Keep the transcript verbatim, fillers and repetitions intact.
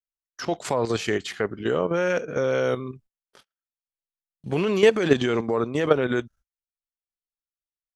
çok fazla şey çıkabiliyor ve e, bunu niye böyle diyorum bu arada? Niye ben öyle